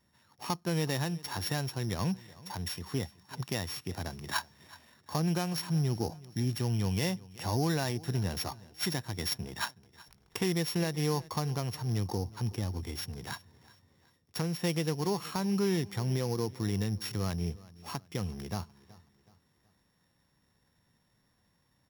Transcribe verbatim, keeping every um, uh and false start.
화병에 대한 자세한 설명 잠시 후에 함께 하시기 바랍니다. 건강 삼육오 이종용의 겨울나이 들으면서 시작하겠습니다. 케이비에스 라디오 건강 삼육오 함께하고 계십니다. 전 세계적으로 한글 병명으로 불리는 질환이 화병입니다.